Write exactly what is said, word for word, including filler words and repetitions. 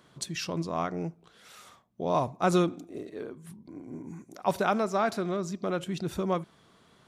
natürlich schon sagen, boah, also äh, auf der anderen Seite ne, sieht man natürlich eine Firma